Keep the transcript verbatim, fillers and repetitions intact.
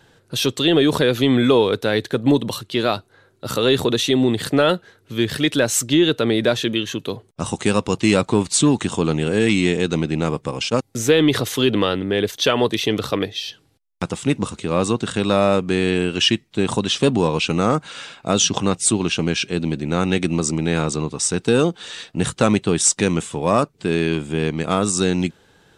השוטרים היו חייבים לו את ההתקדמות בחקירה. אחרי חודשים הוא נכנע והחליט להסגיר את המידע שברשותו. החוקר הפרטי יעקב צור ככל הנראה יהיה עד המדינה בפרשה. זה מיכה פרידמן מ-אלף תשע מאות תשעים וחמש. התפנית בחקירה הזאת החלה בראשית חודש פברואר השנה, אז שוכנע צור לשמש עד מדינה נגד מזמיני האזנות הסתר, נחתם איתו הסכם מפורט, ומאז